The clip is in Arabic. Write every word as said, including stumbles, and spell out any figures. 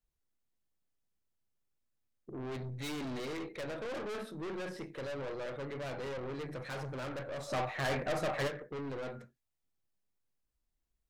والدي ان ايه كان اخويا بس بيقول نفس الكلام والله. فاجي بعد ايه بيقول لي انت تحاسب من عندك اصعب حاجه، اصعب حاجات في كل ماده.